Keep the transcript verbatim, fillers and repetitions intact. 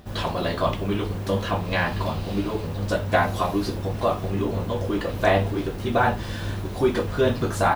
ทำอะไรก่อนผมไม่รู้ผมต้องทำงานก่อนผมไม่รู้ผมต้องจัดการความรู้สึกผมก่อนผมไม่รู้ผมต้องคุยกับแฟนคุยกับที่บ้านคุยกับเพื่อนปรึกษา